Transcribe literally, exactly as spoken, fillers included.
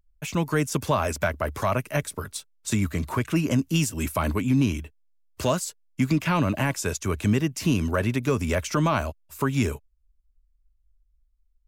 Professional-grade supplies backed by product experts, so you can quickly and easily find what you need. Plus, you can count on access to a committed team ready to go the extra mile for you.